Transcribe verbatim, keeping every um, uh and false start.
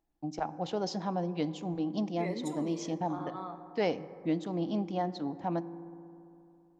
角，我说的是他们原住民印第安原族的那些住民他们的，啊，对，原住民印第安族他们